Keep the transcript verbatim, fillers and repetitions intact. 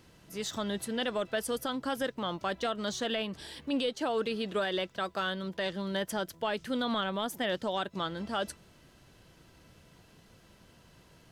Իշխանությունները որպես հոսանքազրկման պատճառ նշել էին Մինգեչաուրի հիդրոէլեկտրակայանում տեղի ունեցած պայթյունը մանրամասները թողարկման ընթացքում